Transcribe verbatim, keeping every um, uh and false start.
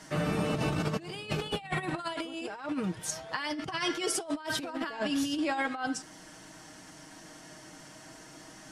Good evening, everybody. And thank you so much for having me here amongst